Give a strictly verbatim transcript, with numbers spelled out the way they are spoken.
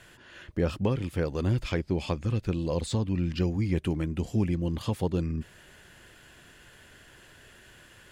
بأخبار الفيضانات، حيث حذرت الأرصاد الجوية من دخول منخفض